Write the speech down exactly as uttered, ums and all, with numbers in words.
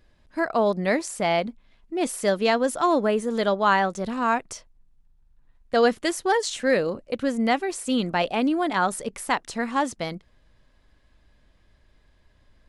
Her old nurse said Miss Sylvia was always a little wild at heart. Though if this was true, it was never seen by anyone else except her husband.